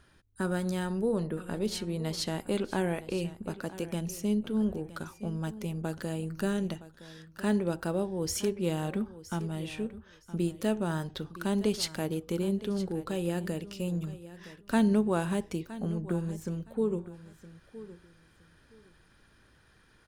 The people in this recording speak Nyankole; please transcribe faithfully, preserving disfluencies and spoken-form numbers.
Abanyampundu ab'ekibiina kya L R A bakateganisa entunguuka omu matemba ga Uganda kandi bakaba botsya ebyaro, amaju, biita abantu kandi eki kikareetera entunguuka yagaruka enyuma kandi n'obwahati omuduumizi mukuru